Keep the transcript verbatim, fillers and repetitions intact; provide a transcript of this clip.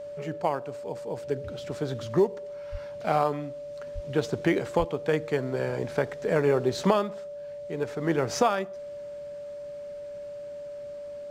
part of, of, of the astrophysics group. Um, just a, a photo taken, uh, in fact, earlier this month in a familiar site.